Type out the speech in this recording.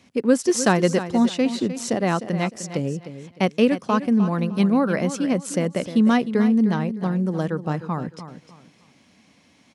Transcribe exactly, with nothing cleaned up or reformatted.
It was decided that Planchet should set out the next day at eight o'clock in the morning in order, as he had said, that he might during the night learn the letter by heart.